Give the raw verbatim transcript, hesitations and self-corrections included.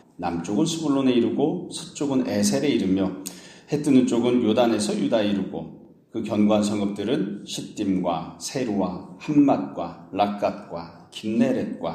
남쪽은 스불론에 이르고 서쪽은 에셀에 이르며 해 뜨는 쪽은 요단에서 유다에 이르고 그 견고한 성읍들은 시딤과 세루와 함맛과 락갓과 긴네렛과